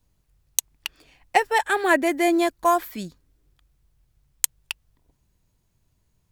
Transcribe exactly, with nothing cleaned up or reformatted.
Eƒe amadede nye kɔfi.